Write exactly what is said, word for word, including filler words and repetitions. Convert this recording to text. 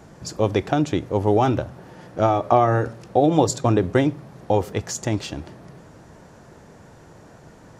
of the country of Rwanda uh, are almost on the brink of extinction.